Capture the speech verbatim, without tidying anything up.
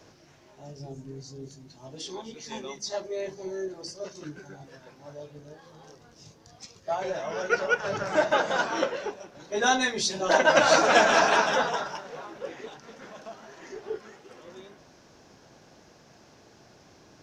ارزم به حضورتون تا به شما میخندید شب میایید خونه نسخاتون میکنم مادر بده بله آقای جان پیدا نمیشه